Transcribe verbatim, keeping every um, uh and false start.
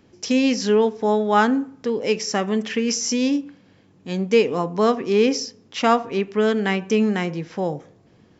T zero four one two eight seven three C and date of birth is twelve April nineteen ninety four